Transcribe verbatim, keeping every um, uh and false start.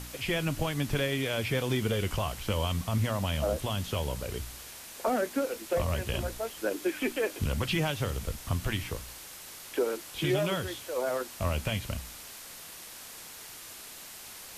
She had an appointment today. Uh, she had to leave at eight o'clock, so I'm I'm here on my own. Right. Flying solo, baby. All right, good. Thanks All right, for my question then. Yeah, but she has heard of it, I'm pretty sure. Good. She's you a nurse. A great show, Howard. All right, thanks, man.